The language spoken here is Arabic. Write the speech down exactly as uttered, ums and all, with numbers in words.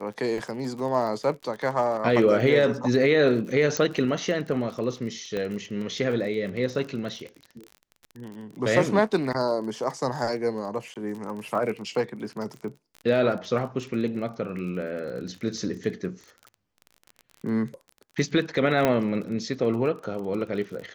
اوكي، خميس جمعه سبت بعد كده ه- حد ايوه، هي اجازه، صح؟ هي هي سايكل ماشيه، انت ما خلاص مش مش ممشيها بالايام، هي سايكل ماشيه. م-م. بس انا فاهم؟ سمعت انها مش احسن حاجه، ما اعرفش ليه، انا مش عارف، مش فاكر اللي سمعته كده. لا لا، بصراحه بوش بول ليج من اكتر السبليتس الافكتيف. امم في سبليت كمان انا من- نسيت اقوله لك، هبقول لك عليه في الاخر.